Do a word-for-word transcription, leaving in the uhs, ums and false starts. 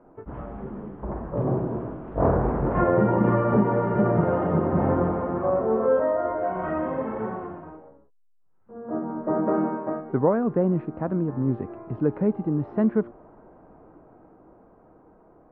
The Royal Danish Academy of Music is located in the centre of